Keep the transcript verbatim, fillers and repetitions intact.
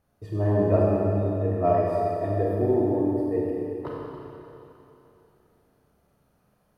This man doesn't need advice, and the fool won't take it.